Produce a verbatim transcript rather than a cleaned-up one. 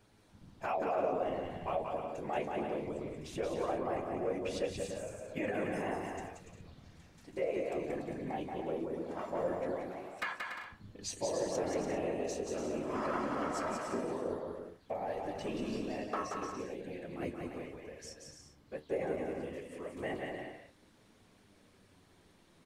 Hello and welcome to Microwave Show where I microwave shit so you don't have to. Today I'm going to be microwaving a hard drive. As far as I know, this is only been done once before by the team that this is a good idea to microwave this. But they only did it for a minute.